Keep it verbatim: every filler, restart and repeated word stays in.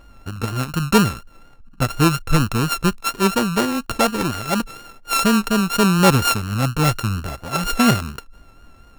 had gone out to dinner, but his tempers, which is a very clever lad, sent him some medicine in a blacking bottle at hand.